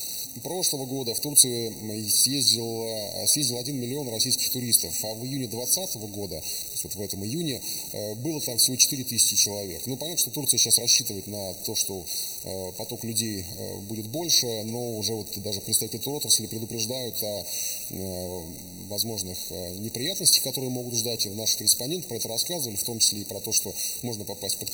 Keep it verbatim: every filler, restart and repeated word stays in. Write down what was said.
Прошлого года в Турцию съездил, съездил один миллион российских туристов, а в июне двадцатого года, то есть вот в этом июне, было там всего четыре тысячи человек. Ну, понятно, что Турция сейчас рассчитывает на то, что поток людей будет больше, но уже вот даже представители отрасли предупреждают о возможных неприятностях, которые могут ждать. И наши корреспонденты про это рассказывали, в том числе и про то, что можно попасть под